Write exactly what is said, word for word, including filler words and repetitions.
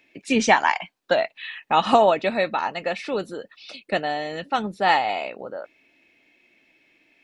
记下来，对，然后我就会把那个数字可能放在我的